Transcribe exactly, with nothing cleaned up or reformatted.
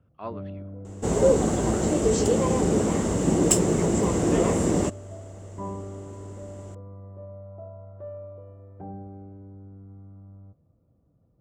All of you.